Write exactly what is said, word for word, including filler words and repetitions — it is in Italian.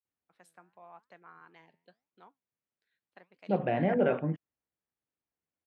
Una festa un po' a tema nerd, no, sarebbe Va carino. bene, allora con